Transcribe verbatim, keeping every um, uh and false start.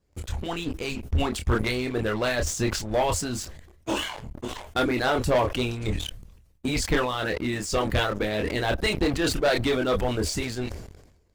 twenty-eight points per game in their last six losses. I mean, I'm talking East Carolina is some kind of bad, and I think they've just about given up on the season.